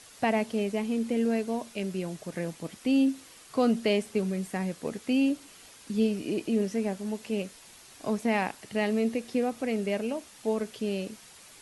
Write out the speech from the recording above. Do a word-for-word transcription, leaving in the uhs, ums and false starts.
para que ese agente luego envíe un correo por ti, conteste un mensaje por ti, y, y, y uno se queda como que, o sea, realmente quiero aprenderlo porque